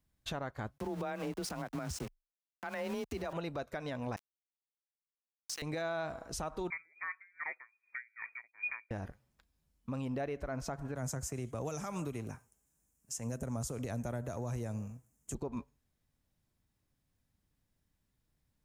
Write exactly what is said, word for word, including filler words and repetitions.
masyarakat, perubahan itu sangat masif. Karena ini tidak melibatkan yang lain. Sehingga satu menghindari transaksi-transaksi riba. Walhamdulillah. Sehingga termasuk di antara dakwah yang cukup